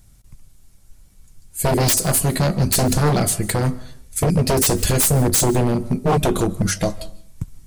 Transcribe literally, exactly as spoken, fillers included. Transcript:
Für Westafrika und Zentralafrika finden derzeit Treffen mit sogenannten Untergruppen statt.